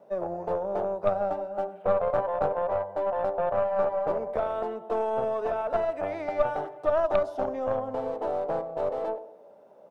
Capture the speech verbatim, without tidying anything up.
Un hogar, un canto de alegría, todo es unión.